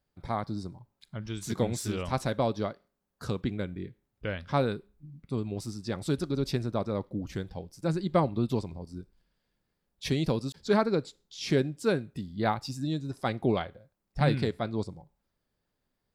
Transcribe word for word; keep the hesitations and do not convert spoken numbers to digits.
它就是什么？啊，就是子公司，它财报就要合并认列。对，它的做模式是这样，所以这个就牵涉到叫做股权投资。但是一般我们都是做什么投资？权益投资。所以它这个权证抵押，其实因为这是翻过来的，它也可以翻作什么？